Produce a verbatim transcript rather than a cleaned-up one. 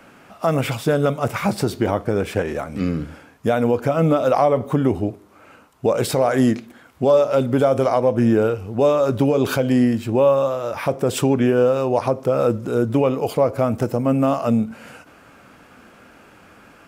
أنا شخصيا لم أتحسس بهكذا شيء يعني م. يعني وكأن العالم كله وإسرائيل والبلاد العربية ودول الخليج وحتى سوريا وحتى الدول الأخرى كانت تتمنى أن